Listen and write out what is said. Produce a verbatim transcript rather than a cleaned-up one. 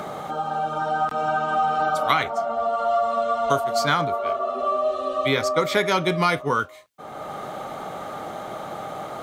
That's right. Perfect sound effect. But yes, go check out Good Mic Work.